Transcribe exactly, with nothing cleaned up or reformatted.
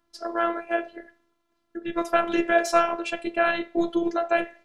around my head here. You people tremblent, ça de chaque écaille autour de la tête.